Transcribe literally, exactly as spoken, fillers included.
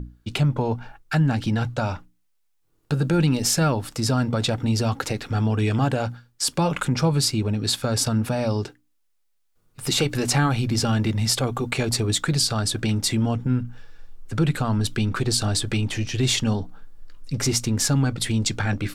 Kempo and Naginata. But the building itself, designed by Japanese architect Mamoru Yamada, sparked controversy when it was first unveiled. If the shape of the tower he designed in historical Kyoto was criticised for being too modern, the Budokan was being criticised for being too traditional, existing somewhere between Japan before